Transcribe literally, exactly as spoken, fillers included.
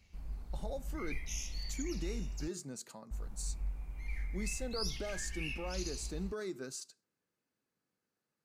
All for a two-day business conference. We send our best and brightest and bravest